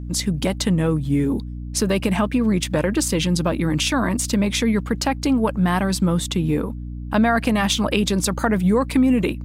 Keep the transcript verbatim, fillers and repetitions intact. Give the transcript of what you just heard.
who get to know you, so they can help you reach better decisions about your insurance to make sure you're protecting what matters most to you. American National agents are part of your community,